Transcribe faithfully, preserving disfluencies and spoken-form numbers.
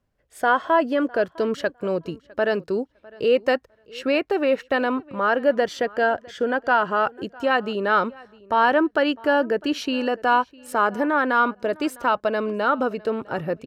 साहाय्यं कर्तुं शक्नोति, परन्तु एतत् श्वेतवेष्टनं, मार्गदर्शक शुनकाः इत्यादीनां पारम्परिक गतिशीलता साधनानां प्रतिस्थापनं न भवितुम् अर्हति।